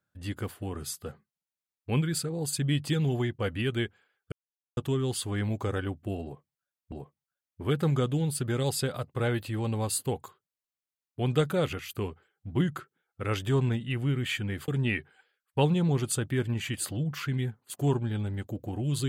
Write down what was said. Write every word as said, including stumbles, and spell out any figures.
Дика Фореста. Он рисовал себе те новые победы, готовил своему королю Полу. В этом году он собирался отправить его на восток. Он докажет, что бык, рожденный и выращенный в Калифорнии, вполне может соперничать с лучшими, вскормленными кукурузой,